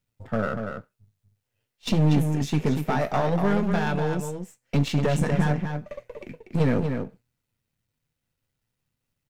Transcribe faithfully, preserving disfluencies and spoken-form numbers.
her. She needs to, she can she fight can all of her own battles, battles, and she and doesn't, she doesn't have, have, you know, you know,